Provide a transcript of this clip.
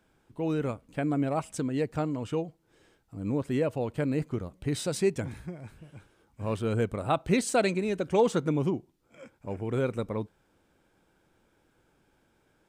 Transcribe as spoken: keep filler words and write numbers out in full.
góðir að kenna mér allt sem ég kann á sjó, þannig nú ætla ég að fá að kenna ykkur að pissa sitjandi. Og þá sögðu þeir bara, það pissar enginn í þetta klósett nema þú. Þá fóru þeir alltaf bara út.